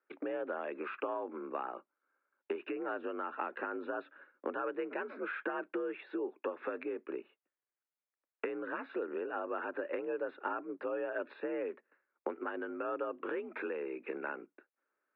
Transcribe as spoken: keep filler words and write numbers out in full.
nicht mehr, da er gestorben war. Ich ging also nach Arkansas und habe den ganzen Staat durchsucht, doch vergeblich. In Russellville aber hatte Engel das Abenteuer erzählt und meinen Mörder Brinkley genannt.